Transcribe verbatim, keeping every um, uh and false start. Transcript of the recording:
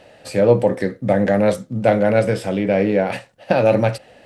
demasiado porque dan ganas, dan ganas de salir ahí a, a dar machacadas